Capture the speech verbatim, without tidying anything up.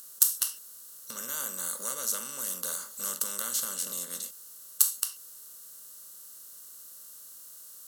munana wabazamu mwenda notunga nshanju n'ibiri.